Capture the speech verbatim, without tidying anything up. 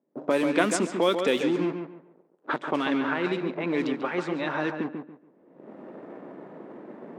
Bei dem ganzen Volk der Juden hat von einem heiligen Engel die Weisung erhalten,